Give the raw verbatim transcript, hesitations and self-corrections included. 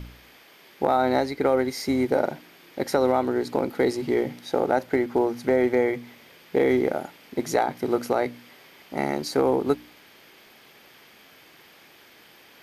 Wow, and as you could already see, the accelerometer is going crazy here, so that's pretty cool. It's very very very uh, exact, it looks like. And so look